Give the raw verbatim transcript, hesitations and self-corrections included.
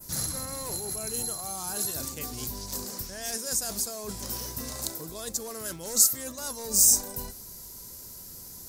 Nobody know. Oh, I didn't think that hit me. As this episode, we're going to one of my most feared levels.